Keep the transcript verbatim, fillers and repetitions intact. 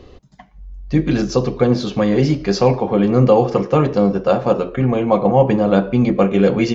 Tüüpiliselt satub kannistusmajja isik, kes alkoholi nõnda ohtralt tarvitanud, et ta ähvardab külma ilmaga maapinnale, pingipargile või isegi